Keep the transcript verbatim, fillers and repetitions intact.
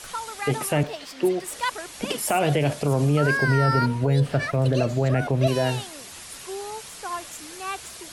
Exacto. Tú sabes de gastronomía, de comida, del buen sazón, de la buena comida.